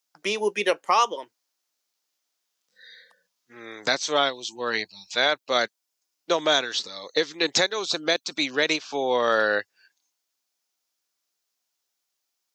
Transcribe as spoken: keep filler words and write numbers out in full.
B will be the problem. Mm, that's what I was worried about that, but no matters though. If Nintendo's meant to be ready for